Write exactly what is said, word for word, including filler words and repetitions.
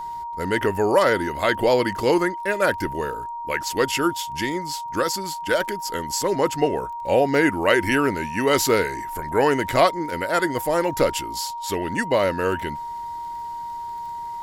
They make a variety of high-quality clothing and activewear, like sweatshirts, jeans, dresses, jackets, and so much more. All made right here in the U S A, from growing the cotton and adding the final touches. So when you buy American